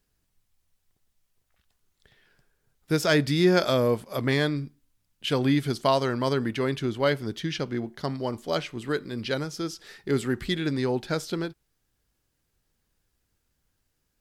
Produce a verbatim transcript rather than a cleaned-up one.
This idea of a man shall leave his father and mother and be joined to his wife, and the two shall become one flesh, was written in Genesis. It was repeated in the Old Testament.